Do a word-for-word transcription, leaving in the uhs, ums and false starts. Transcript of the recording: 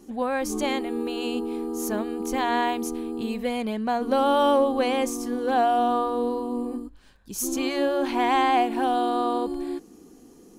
worst enemy. Sometimes, even in my lowest low, you still had hope.